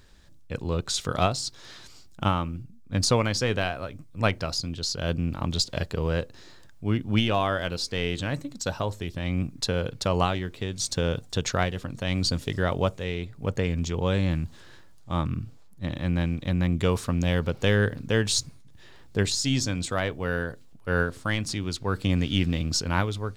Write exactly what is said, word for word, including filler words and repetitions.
it looks for us. Um, and so when I say that, like like Dustin just said, and I'll just echo it, we we are at a stage, and I think it's a healthy thing to to allow your kids to to try different things and figure out what they what they enjoy, and um and, and then and then go from there. But there there's there's seasons, right, where where Francie was working in the evenings and I was working